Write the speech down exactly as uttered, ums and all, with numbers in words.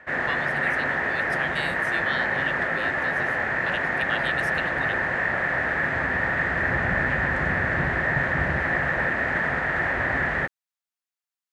vamos iniciando por echarle encima a la comida, entonces, para que te imagines qué locura.